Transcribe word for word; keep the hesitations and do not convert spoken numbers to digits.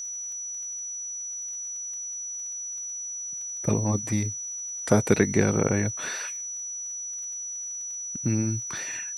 الطلبات دي بتاعت الرجالة، أيوة. مم.